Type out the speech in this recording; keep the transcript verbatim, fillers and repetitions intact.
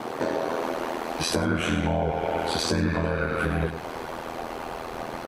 establishing more sustainable air and clean